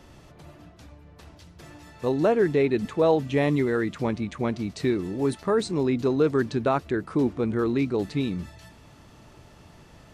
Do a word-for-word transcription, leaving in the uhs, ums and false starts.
The letter dated the twelfth of January twenty twenty-two was personally delivered to Doctor Koop and her legal team.